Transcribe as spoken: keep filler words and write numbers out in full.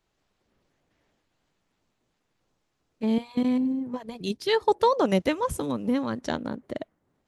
ええ、まあね、日中ほとんど寝てますもんね、ワンちゃんなんて。